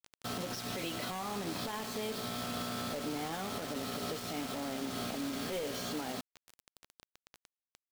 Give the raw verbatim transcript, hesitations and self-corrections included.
Looks pretty calm and placid, but now we're going to put the sample in, and this, my